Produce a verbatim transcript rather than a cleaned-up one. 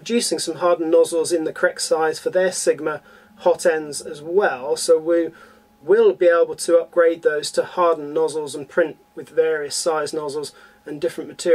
producing some hardened nozzles in the correct size for their Sigma hot ends as well, so we will be able to upgrade those to hardened nozzles and print with various size nozzles and different materials.